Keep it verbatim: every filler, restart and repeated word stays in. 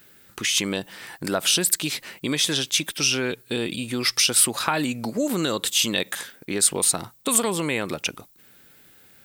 puścimy dla wszystkich i myślę, że ci, którzy już przesłuchali główny odcinek Jesłosa, to zrozumieją dlaczego.